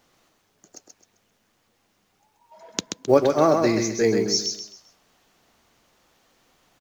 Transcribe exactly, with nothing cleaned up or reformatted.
What are these things?